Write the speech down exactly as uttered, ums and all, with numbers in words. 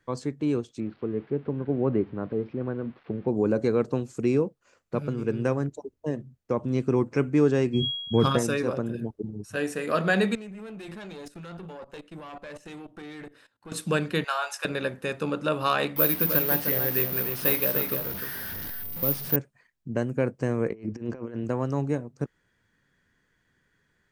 Curiosity है उस चीज को लेके, तो मेरे को वो देखना था, इसलिए मैंने तुमको बोला कि अगर तुम फ्री हो तो अपन हम्म। वृंदावन चलते हैं, तो अपनी एक रोड ट्रिप भी हो जाएगी, बहुत हाँ टाइम सही से बात अपन है। ने मौका नहीं सही सही। और मैंने भी निधिवन देखा नहीं है, सुना तो बहुत है कि वहां पे ऐसे वो पेड़ कुछ बन के डांस करने लगते हैं, तो मतलब हाँ एक बार ही तो चलना चाहिए हमें देखने को। सही कह रहे हो तुम। किया। बस फिर डन करते हैं, एक दिन का वृंदावन हो गया, फिर